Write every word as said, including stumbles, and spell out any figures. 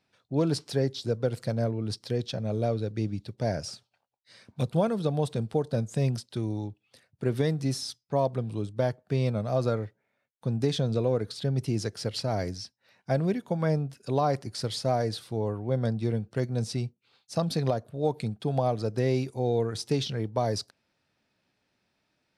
will stretch, the birth canal will stretch and allow the baby to pass. But one of the most important things to prevent these problems with back pain and other conditions, the lower extremity, is exercise. And we recommend light exercise for women during pregnancy, something like walking two miles a day or stationary bicycle.